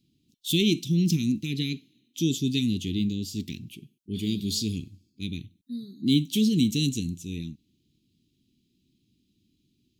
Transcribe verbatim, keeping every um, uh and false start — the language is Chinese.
所以通常大家做出这样的决定都是感觉，我觉得不适合，嗯、拜拜。嗯，你就是你真的只能这样。